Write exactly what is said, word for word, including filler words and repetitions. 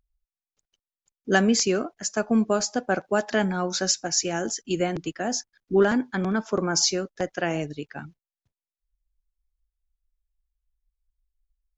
La missió està composta per quatre naus espacials idèntiques volant en una formació tetraèdrica.